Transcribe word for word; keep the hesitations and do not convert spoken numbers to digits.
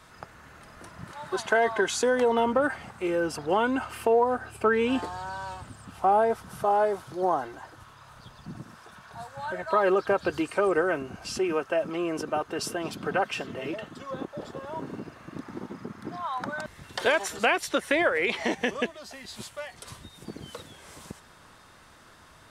This tractor's serial number is one four three five five one. I could probably look up a decoder and see what that means about this thing's production date. That's that's the theory. Little does he suspect.